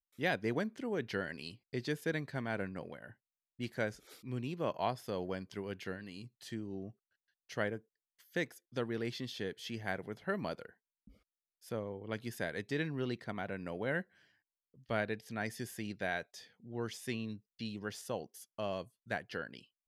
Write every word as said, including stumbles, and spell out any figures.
Yeah, they went through a journey. It just didn't come out of nowhere. Because Muniba also went through a journey to try to fix the relationship she had with her mother. So, like you said, it didn't really come out of nowhere, but it's nice to see that we're seeing the results of that journey.